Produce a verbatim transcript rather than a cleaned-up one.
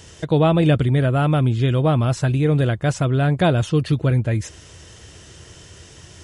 Barack Obama y la primera dama Michelle Obama salieron de la Casa Blanca a las ocho y cuarenta y seis.